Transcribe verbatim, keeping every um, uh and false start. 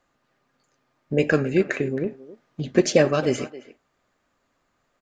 Mais comme vu plus haut, il peut y avoir des échos.